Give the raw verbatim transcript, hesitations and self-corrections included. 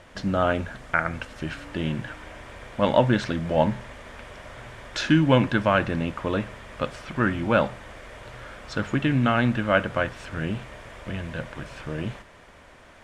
nine and fifteen. Well, obviously one. two won't divide unequally, but three will. So if we do nine divided by three, we end up with three.